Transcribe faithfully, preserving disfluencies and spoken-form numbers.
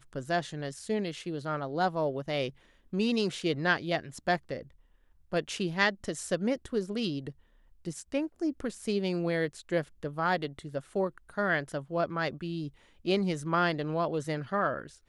possession as soon as she was on a level with a meaning she had not yet inspected, but she had to submit to his lead, distinctly perceiving where its drift divided to the forked currents of what might be in his mind and what was in hers.